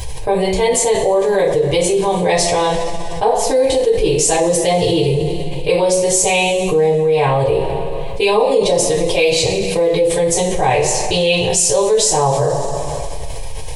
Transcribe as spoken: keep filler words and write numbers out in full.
From the ten-cent order of the Busy Home restaurant, up through to the piece I was then eating, it was the same grim reality. The only justification for a difference in price being a silver salver